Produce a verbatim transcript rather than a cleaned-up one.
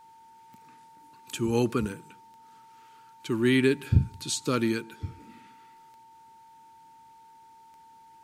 to open it, to read it, to study it,